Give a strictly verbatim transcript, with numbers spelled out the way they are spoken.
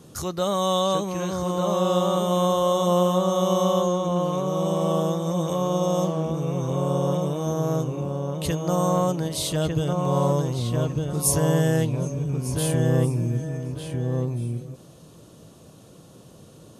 خدا شکر خدا که نان شب ما حسین شد.